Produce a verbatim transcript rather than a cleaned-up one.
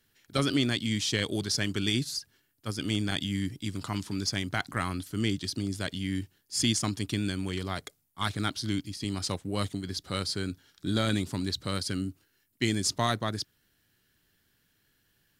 It doesn't mean that you share all the same beliefs. It doesn't mean that you even come from the same background. For me, it just means that you see something in them where you're like, I can absolutely see myself working with this person, learning from this person, being inspired by this.